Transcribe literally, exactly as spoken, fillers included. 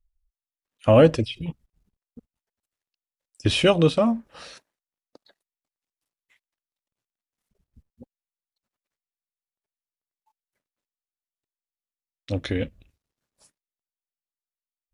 Ah ouais, t'es sûr? T'es sûr de ça? Ok.